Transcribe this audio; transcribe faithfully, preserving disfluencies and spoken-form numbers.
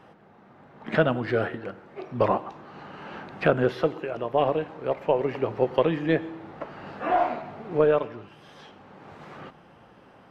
كان مجاهدا براء، كان يستلقي على ظهره ويرفع رجله فوق رجله ويرجز.